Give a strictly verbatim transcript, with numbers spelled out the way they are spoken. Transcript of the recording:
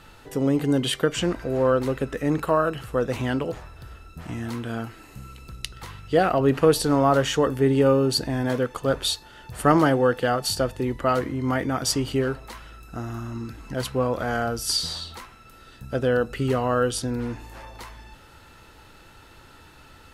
The link in the description, or look at the end card for the handle. And uh, yeah, I'll be posting a lot of short videos and other clips from my workouts, stuff that you probably you might not see here, um, as well as other P Rs and